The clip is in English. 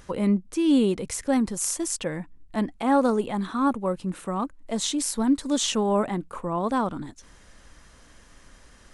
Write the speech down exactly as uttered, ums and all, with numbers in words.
"Indeed," exclaimed his sister, an elderly and hard-working frog, as she swam to the shore and crawled out on it.